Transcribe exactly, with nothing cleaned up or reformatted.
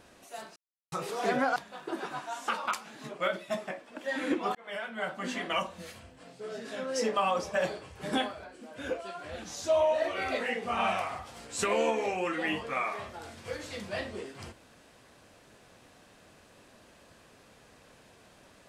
Look at my hand where I push him out. See Mark's head. Soul Reaper! Soul Reaper! Who's in bed with?